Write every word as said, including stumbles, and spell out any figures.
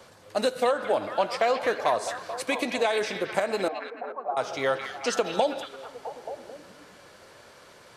And the third one, on childcare costs, speaking to the Irish Independent last year, just a month